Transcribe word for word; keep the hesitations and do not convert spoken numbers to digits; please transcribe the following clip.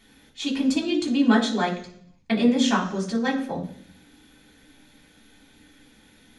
She continued to be much liked, and in the shop was delightful.